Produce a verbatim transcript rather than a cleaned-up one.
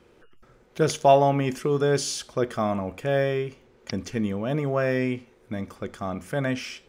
Just follow me through this, click on OK, continue anyway, and then click on finish.